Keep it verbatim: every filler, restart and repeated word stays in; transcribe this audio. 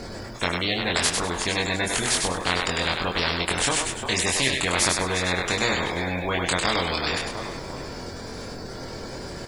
También de las producciones de Netflix por parte de la propia Microsoft. Es decir, que vas a poder tener un buen catálogo de